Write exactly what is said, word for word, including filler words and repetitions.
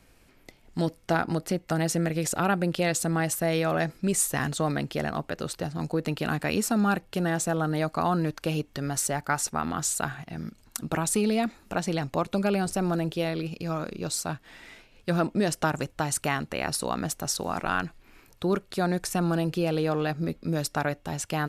Mutta, mutta sitten on esimerkiksi arabinkielisessä maissa ei ole missään suomen kielen opetusta. Se on kuitenkin aika iso markkina ja sellainen, joka on nyt kehittymässä ja kasvamassa. Brasilia, Brasilian portugali on semmoinen kieli, jossa, johon myös tarvittaisiin kääntäjä Suomesta suoraan. Turkki on yksi semmoinen kieli, jolle my- myös tarvittaisiin